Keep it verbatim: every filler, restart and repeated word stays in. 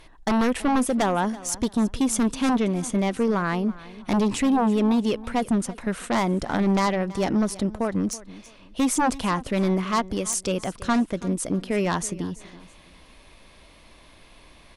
A note from Isabella, speaking peace and tenderness in every line, and entreating the immediate presence of her friend on a matter of the utmost importance, hastened Catherine in the happiest state of confidence and curiosity